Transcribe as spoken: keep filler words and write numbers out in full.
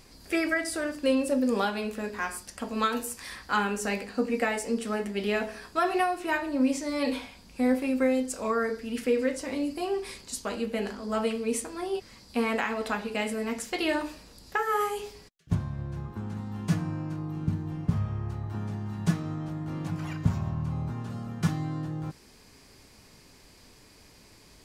favorite sort of things I've been loving for the past couple months. Um, so I hope you guys enjoyed the video. Let me know if you have any recent hair favorites or beauty favorites or anything, just what you've been loving recently. And I will talk to you guys in the next video. Bye!